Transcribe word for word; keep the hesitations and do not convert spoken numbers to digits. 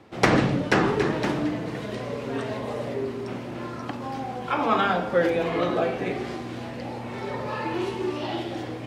I want an aquarium look like that.